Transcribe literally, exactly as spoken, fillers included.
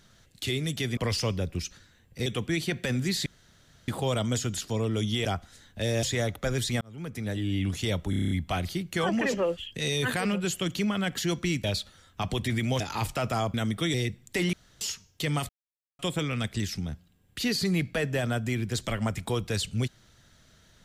και είναι και προσόντα τους, ε, το οποίο έχει επενδύσει η χώρα μέσω της φορολογίας ε, σε εκπαίδευση για να δούμε την αλληλουχία που υπάρχει και όμως ε, χάνονται στο κύμα αναξιοποιητάς από τη δημόσια αυτά τα δυναμικό. Ε, τελείως, και με αυτό θέλω να κλείσουμε. Ποιες είναι οι πέντε αναντήρητες πραγματικότητες μου